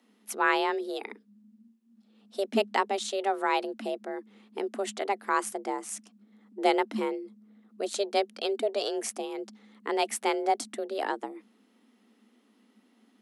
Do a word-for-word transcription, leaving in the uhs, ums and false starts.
It's why I'm here." He picked up a sheet of writing paper and pushed it across the desk, then a pen, which he dipped into the inkstand and extended to the other.